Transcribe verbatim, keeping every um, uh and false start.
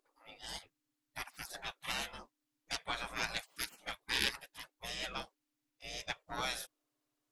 Depois eu vou ali, faço meu cardio tranquilo e depois